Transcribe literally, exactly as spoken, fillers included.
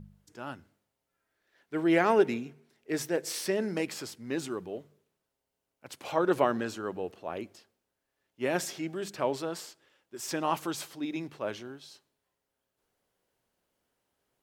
It's done. The reality is that sin makes us miserable. That's part of our miserable plight. Yes, Hebrews tells us that sin offers fleeting pleasures.